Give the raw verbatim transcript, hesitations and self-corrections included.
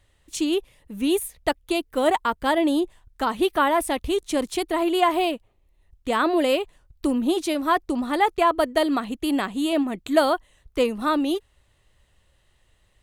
ची वीस टक्के कर आकारणी काही काळासाठी चर्चेत राहिली आहे, त्यामुळे तुम्ही जेव्हा तुम्हाला त्याबद्दल माहिती नाहीये म्हटलं तेव्हा मी